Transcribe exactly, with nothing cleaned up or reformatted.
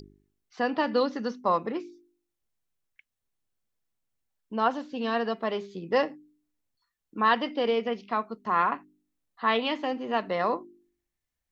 Santa Dulce dos Pobres, Nossa Senhora do Aparecida, Madre Teresa de Calcutá, Rainha Santa Isabel,